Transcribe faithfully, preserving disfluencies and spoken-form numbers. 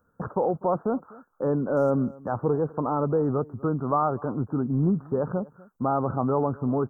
Even oppassen. En um, ja, voor de rest van A naar B, wat de punten waren, kan ik natuurlijk niet zeggen. Maar we gaan wel langs de mooiste